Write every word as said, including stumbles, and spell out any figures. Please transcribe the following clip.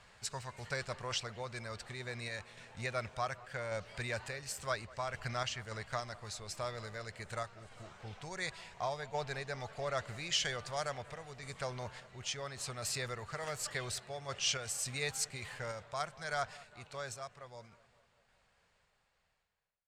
fakulteta prošle godine otkriven je jedan park prijateljstva i park naših velikana koji su ostavili veliki trag u kulturi, a ove godine idemo korak više i otvaramo prvu digitalnu učionicu na sjeveru Hrvatske uz pomoć svjetskih partnera i to je zapravo